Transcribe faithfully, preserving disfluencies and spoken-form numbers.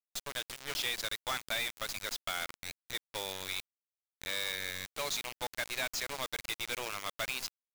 Storia Giulio Cesare, quanta enfasi Gasparri. E poi eh, Tosi non può candidarsi a Roma perché di Verona, ma Parisi